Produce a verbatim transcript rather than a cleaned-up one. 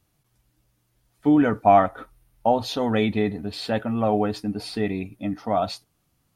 Fuller Park, also rated the second lowest in the city in trust.